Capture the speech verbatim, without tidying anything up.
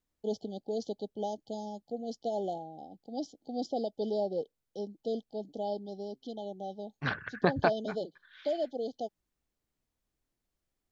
Pero es que me acuesto, qué placa, ¿cómo está la, cómo es, cómo está la pelea de Entel contra A M D? ¿Quién ha ganado? Supongo que A M D. Todo por esta